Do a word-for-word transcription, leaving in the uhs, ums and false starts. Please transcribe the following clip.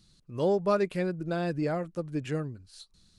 Nobody can deny the art of the Germans.